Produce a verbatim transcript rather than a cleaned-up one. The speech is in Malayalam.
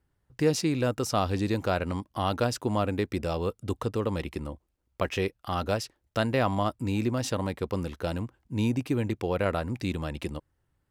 പ്രത്യാശയില്ലാത്ത സാഹചര്യം കാരണം ആകാശ് കുമാറിന്റെ പിതാവ് ദുഃഖത്തോടെ മരിക്കുന്നു, പക്ഷേ ആകാശ് തന്റെ അമ്മ നീലിമ ശർമ്മയ്ക്കൊപ്പം നിൽക്കാനും നീതിക്ക് വേണ്ടി പോരാടാനും തീരുമാനിക്കുന്നു.